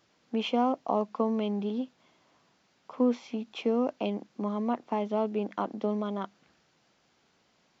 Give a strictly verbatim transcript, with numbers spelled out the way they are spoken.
Michael Olcomendy Khoo Swee Chiow and Muhamad Faisal Bin Abdul Manap